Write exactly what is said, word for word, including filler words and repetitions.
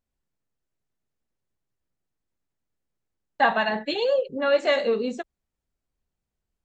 sea, para ti no hubiese, hubiese